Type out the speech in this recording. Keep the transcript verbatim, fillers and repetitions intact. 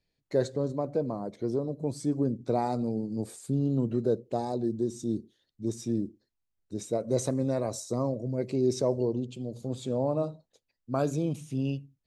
questões matemáticas. Eu não consigo entrar no, no fino do detalhe desse, desse, dessa, dessa mineração, como é que esse algoritmo funciona, mas, enfim.